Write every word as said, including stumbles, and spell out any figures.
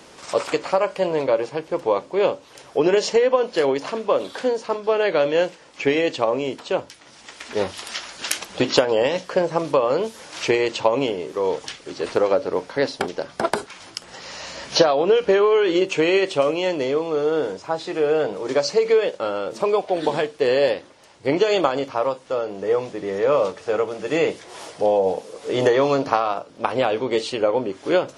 어떻게 타락했는가를 살펴보았고요. 오늘은 세 번째, 여기 삼 번, 큰 삼 번에 가면 죄의 정의 있죠? 예. 뒷장에 큰 삼 번, 죄의 정의로 이제 들어가도록 하겠습니다. 자, 오늘 배울 이 죄의 정의의 내용은 사실은 우리가 세교, 어, 성경 공부할 때 굉장히 많이 다뤘던 내용들이에요. 그래서 여러분들이 뭐, 이 내용은 다 많이 알고 계시리라고 믿고요.